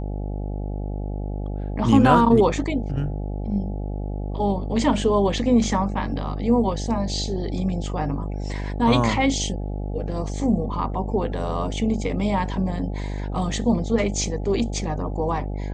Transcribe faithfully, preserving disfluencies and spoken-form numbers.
然后呢，你呢？你我是跟你，嗯，嗯，哦，我想说我是跟你相反的，因为我算是移民出来的嘛。那一啊，开始我的父母哈，包括我的兄弟姐妹啊，他们，呃，是跟我们住在一起的，都一起来到了国外。